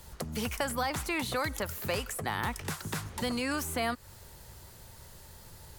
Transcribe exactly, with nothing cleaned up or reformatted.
Because life's too short to fake snack. The new Sam...